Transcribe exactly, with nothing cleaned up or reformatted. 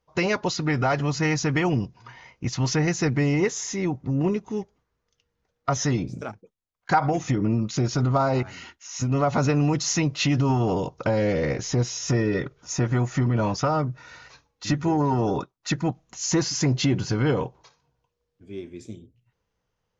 tem a possibilidade de você receber um. E se você receber esse o único, assim, Extrato. acabou o filme. Você, você não vai, Ai, você não vai fazendo muito sentido é, você, você, você ver o filme, não, sabe? entendi. Tipo, tipo, Sexto Sentido, você viu? Vi, vi sim.